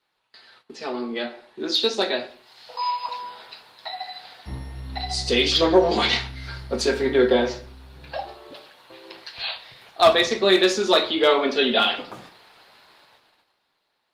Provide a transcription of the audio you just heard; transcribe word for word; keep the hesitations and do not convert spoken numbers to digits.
Let's see how long we got. This is just like a stage number one. Let's see if we can do it, guys. Uh, basically, this is like you go until you die.